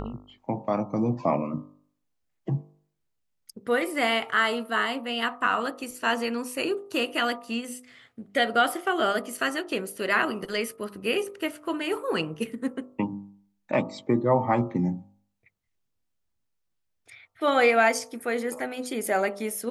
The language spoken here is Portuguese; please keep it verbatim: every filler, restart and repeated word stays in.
Se compara com a da Paula, né? Pois é, aí vai, vem a Paula, quis fazer não sei o que que ela quis. Então, igual você falou, ela quis fazer o quê? Misturar o inglês e o português? Porque ficou meio ruim. Sim. É, quis pegar o hype, né? Foi, eu acho que foi justamente isso. Ela quis